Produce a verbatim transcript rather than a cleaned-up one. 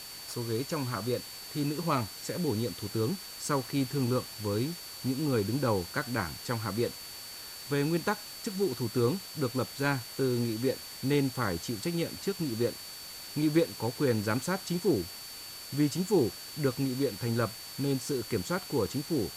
số ghế trong Hạ viện thì nữ hoàng sẽ bổ nhiệm thủ tướng sau khi thương lượng với những người đứng đầu các đảng trong Hạ viện. Về nguyên tắc, chức vụ thủ tướng được lập ra từ nghị viện nên phải chịu trách nhiệm trước nghị viện. Nghị viện có quyền giám sát chính phủ. Vì chính phủ được nghị viện thành lập nên sự kiểm soát của chính phủ